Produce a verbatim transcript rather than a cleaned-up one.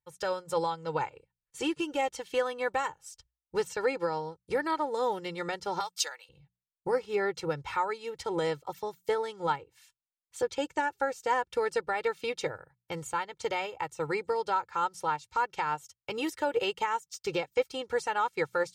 milestones along the way so you can get to feeling your best. With Cerebral, you're not alone in your mental health journey. We're here to empower you to live a fulfilling life. So take that first step towards a brighter future and sign up today at Cerebral.com slash podcast and use code ACAST to get fifteen percent off your first